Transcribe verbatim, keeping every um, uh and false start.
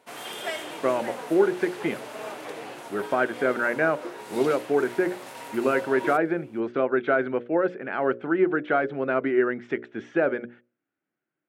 from four to six p.m. We're five to seven right now. We'll move up four to six. If you like Rich Eisen, you will still have Rich Eisen before us, and hour three of Rich Eisen will now be airing six to seven.